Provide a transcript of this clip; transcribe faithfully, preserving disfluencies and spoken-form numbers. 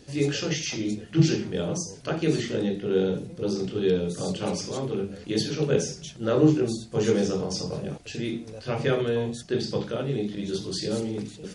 W większości dużych miast takie myślenie, które prezentuje pan Charles Landry, jest już obecne na różnym poziomie zaawansowania. Czyli trafiamy tym spotkaniem i tymi dyskusjami